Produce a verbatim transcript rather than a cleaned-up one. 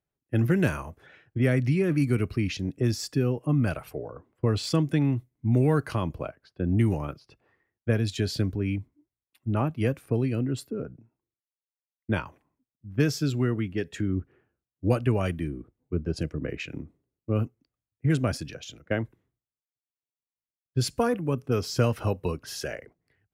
And for now, the idea of ego depletion is still a metaphor for something more complex and nuanced that is just simply not yet fully understood. Now, this is where we get to, what do I do with this information? Well, here's my suggestion, okay? Despite what the self-help books say,